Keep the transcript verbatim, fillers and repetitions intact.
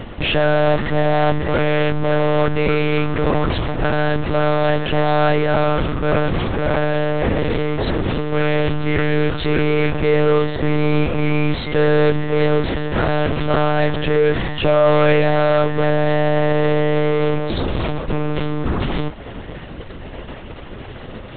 Sunday morning goes and like I of birthdays when beauty kills the eastern hills and life to joy awaits.